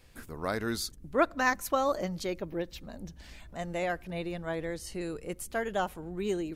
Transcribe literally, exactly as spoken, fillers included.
The writers? Brooke Maxwell and Jacob Richmond. And they are Canadian writers who, it started off really,